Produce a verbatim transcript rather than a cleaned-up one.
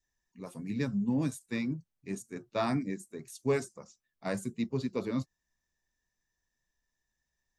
las familias no estén este, tan este, expuestas a este tipo de situaciones.